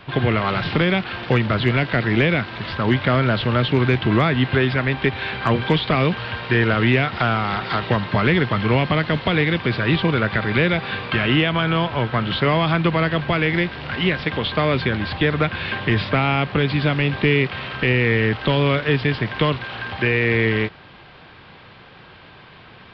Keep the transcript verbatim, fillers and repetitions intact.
como la Balastrera o Invasión La Carrilera, que está ubicado en la zona sur de Tuluá, allí precisamente a un costado de la vía a, a Campo Alegre. Cuando uno va para Campo Alegre, pues ahí sobre la Carrilera, y ahí a mano, o cuando usted va bajando para Campo Alegre, ahí a ese costado hacia la izquierda está precisamente eh, todo ese sector de